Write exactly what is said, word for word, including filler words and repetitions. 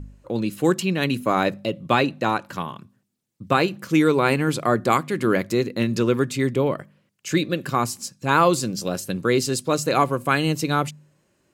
Only fourteen ninety-five at Byte dot com. Byte clear aligners are doctor-directed and delivered to your door. Treatment costs thousands less than braces, plus they offer financing options.